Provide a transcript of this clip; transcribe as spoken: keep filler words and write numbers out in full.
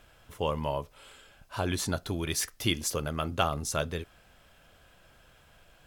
form av hallucinatorisk tillstånd när man dansar.